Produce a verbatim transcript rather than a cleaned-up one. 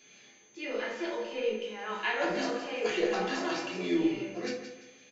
Dude, I said okay you cannot. I don't say okay you I'm just, cannot. I'm just asking you. I'm just